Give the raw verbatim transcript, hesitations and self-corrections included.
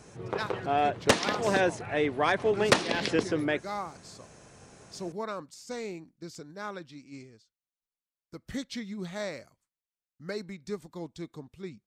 Uh, the rifle has a rifle-linked gas system. Make God so. So what I'm saying, this analogy is, the picture you have may be difficult to complete,